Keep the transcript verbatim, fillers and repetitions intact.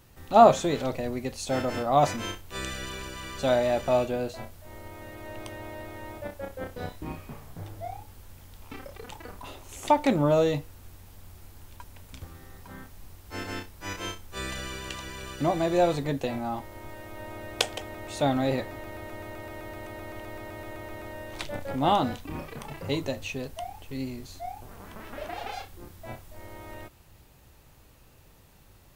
Oh, sweet. Okay, we get to start over. Awesome. Sorry, I apologize. Fucking really? You know what? Maybe that was a good thing, though. We're starting right here. Come on. I hate that shit. Jeez.